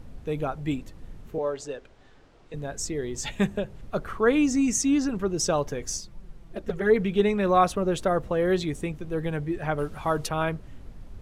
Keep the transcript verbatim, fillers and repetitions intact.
they got beat four zip in that series. A crazy season for the Celtics. At the very beginning, they lost one of their star players. You think that they're going to have a hard time